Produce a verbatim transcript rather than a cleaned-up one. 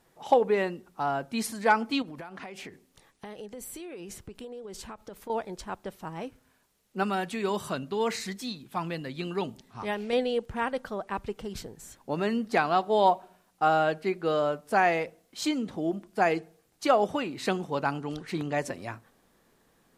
后边呃第四章、第五章开始。And in this series, beginning with chapter four and chapter five, 那么就有很多实际方面的应用。There are many practical applications. 我们讲到过，呃，这个在信徒在教会生活当中是应该怎样